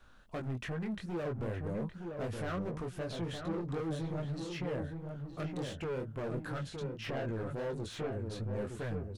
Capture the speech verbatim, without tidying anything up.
On returning to the albergo, I found the professor still dozing on his chair, undisturbed by the constant chatter of all the servants and their friends.